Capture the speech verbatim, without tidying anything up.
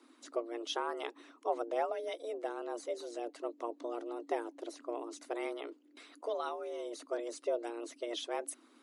vjenčanja. Ovo delo je i danas izuzetno popularno teatarsko ostvarenje. Kulau je iskoristio danske i švedske